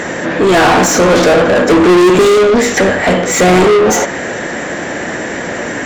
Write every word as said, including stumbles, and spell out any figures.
Yeah, so the, the breathing, the exams,